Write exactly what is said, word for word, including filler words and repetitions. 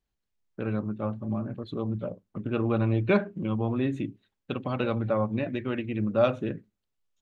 පෙර ගම්මිතාව සමානයි පසු ගම්මිතාව. අපි කරපු ගණන එක මේ බොහොම ලේසි. ඒතර පහට ගම්මිතාවක් නෑ. දෙක වැඩි කිරීම දාසය.